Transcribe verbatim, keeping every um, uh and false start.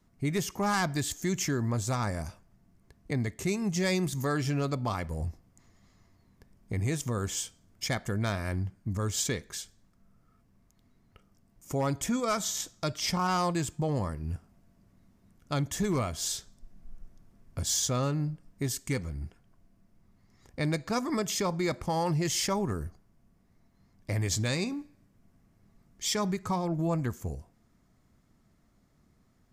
He described this future Messiah in the King James Version of the Bible in his verse, chapter nine, verse six. For unto us a child is born, unto us a son is given, and the government shall be upon his shoulder, and his name shall be called Wonderful,